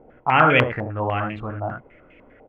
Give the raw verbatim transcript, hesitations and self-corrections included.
I reckon the Lions win that.